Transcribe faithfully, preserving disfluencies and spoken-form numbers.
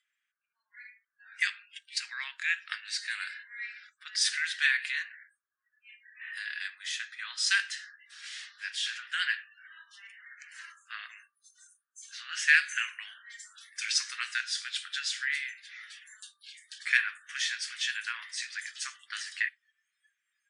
Yep, so we're all good. I'm just going to put the screws back in, and we should be all set. That should have done it. Um, so this happened, I don't know if there's something off that switch, but just re kind of pushing that switch in and out, it seems like it's something doesn't get